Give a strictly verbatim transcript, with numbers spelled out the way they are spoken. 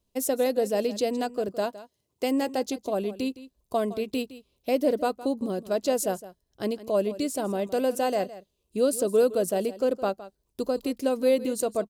हे सगळे गजाली जेन्ना करता तेन्ना ताची कॉलिटी कॉनटिटी हें धरपाक खूब म्हत्वाचें आसा आनी कॉलिटी सांबाळटलो जाल्यार ह्यो सगळ्यो गजाली करपाक तुका तितलो वेळ दिवचो पडटा.